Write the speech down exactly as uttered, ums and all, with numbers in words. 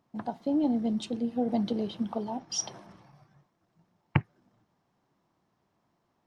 Puffing, and eventually her ventilation collapsed.